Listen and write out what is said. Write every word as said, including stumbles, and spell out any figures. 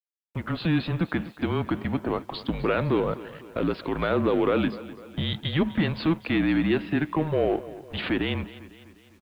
Incluso yo siento que el sistema educativo te va acostumbrando a, a las jornadas laborales. Y, y yo pienso que debería ser como diferente.